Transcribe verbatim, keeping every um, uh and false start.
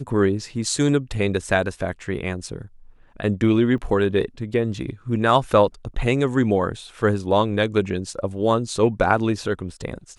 inquiries, he soon obtained a satisfactory answer, and duly reported it to Genji, who now felt a pang of remorse for his long negligence of one so badly circumstanced.